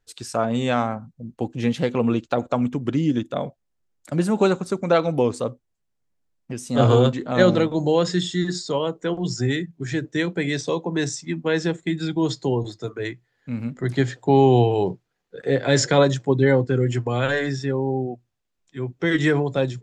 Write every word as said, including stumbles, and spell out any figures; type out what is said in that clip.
que saem, a, um pouco de gente reclama ali que tá, tá muito brilho e tal. A mesma coisa aconteceu com Dragon Ball, sabe? Assim, a, Aham. a, É, o a- Dragon Ball eu assisti só até o Z. O G T eu peguei só o comecinho, mas eu fiquei desgostoso também. Uhum. Porque ficou. é, A escala de poder alterou demais e eu, eu perdi a vontade de